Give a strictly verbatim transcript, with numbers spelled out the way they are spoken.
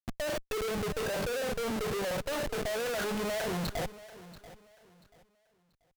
identificació del punt de director que poden eliminar